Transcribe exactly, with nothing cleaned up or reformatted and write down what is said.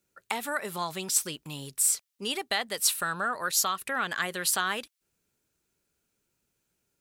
ever-evolving sleep needs. Need a bed that's firmer or softer on either side?